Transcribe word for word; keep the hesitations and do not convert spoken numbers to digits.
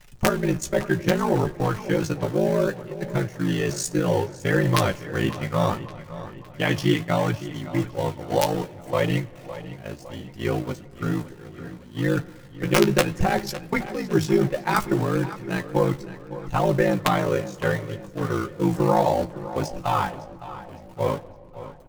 Department Inspector General report shows that the war in the country is still very much raging on. The I G acknowledged the week-long lull in fighting as the deal was approved earlier in the year, but noted that attacks quickly resumed afterward and that, quote, Taliban violence during the quarter overall was high, quote.